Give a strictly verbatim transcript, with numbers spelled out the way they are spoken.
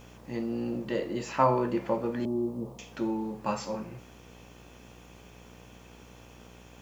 and that is how they probably to pass on.